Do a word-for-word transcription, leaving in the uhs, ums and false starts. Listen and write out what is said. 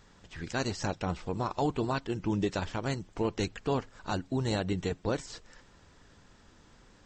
Specificare s-ar transforma automat într-un detașament protector al uneia dintre părți?